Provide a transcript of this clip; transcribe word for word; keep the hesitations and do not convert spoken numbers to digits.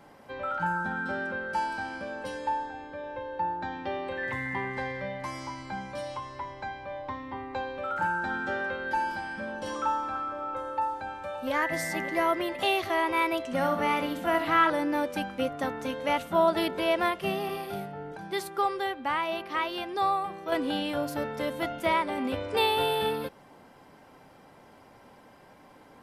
Ja, dus ik loop mijn eigen en ik loop weer die verhalen nood. Ik weet dat ik weer voluit bij me kind. Dus kom erbij, ik ga je nog een heel zo te vertellen. Ik niet.